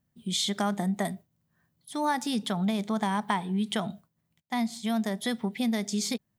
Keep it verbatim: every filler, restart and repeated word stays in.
与石膏等等。塑化剂种类多达百余种，但使用的最普遍的即是